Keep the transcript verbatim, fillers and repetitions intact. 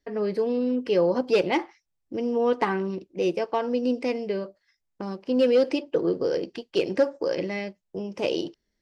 nội dung kiểu hấp dẫn á, mình mua tặng để cho con mình hình thành được uh, cái niềm yêu thích đối với cái kiến thức, với là thấy